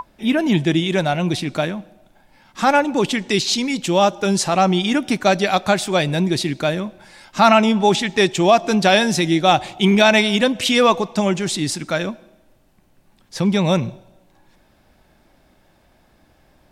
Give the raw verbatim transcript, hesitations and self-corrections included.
이런 일들이 일어나는 것일까요? 하나님 보실 때 심히 좋았던 사람이 이렇게까지 악할 수가 있는 것일까요? 하나님 보실 때 좋았던 자연세계가 인간에게 이런 피해와 고통을 줄 수 있을까요? 성경은